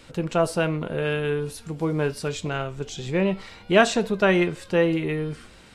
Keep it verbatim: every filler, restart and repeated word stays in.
Tymczasem y, spróbujmy coś na wytrzeźwienie. Ja się tutaj w tej... Y,